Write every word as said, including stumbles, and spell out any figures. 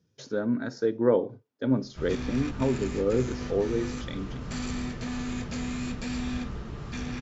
them as they grow, demonstrating how the world is always changing.